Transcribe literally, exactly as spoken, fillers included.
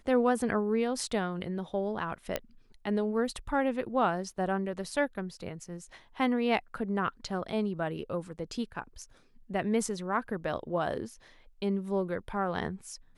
There wasn't a real stone in the whole outfit, and the worst part of it was that under the circumstances, Henriette could not tell anybody over the teacups that Missus Rockerbilt was, in vulgar parlance,